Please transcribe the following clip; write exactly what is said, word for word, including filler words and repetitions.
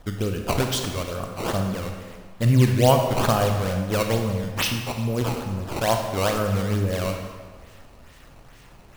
would go to clips together on the Sunday, and he would walk beside her and juggle in her cheek moist from the soft water in the new air.